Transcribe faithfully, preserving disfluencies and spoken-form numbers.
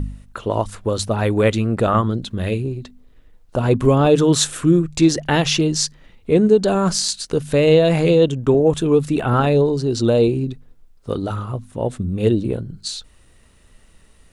Cloth was thy wedding garment made, thy bridal's fruit is ashes, in the dust the fair-haired daughter of the isles is laid, the love of millions.